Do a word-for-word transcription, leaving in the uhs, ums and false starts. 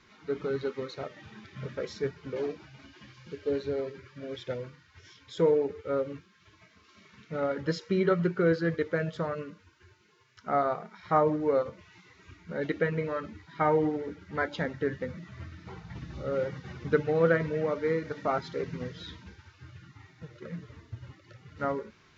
the cursor goes up. If I shift low, the cursor moves down. So um, uh, the speed of the cursor depends on uh, how uh, uh, depending on how much I'm tilting. Uh, the more I move away, the faster it moves. Okay. Now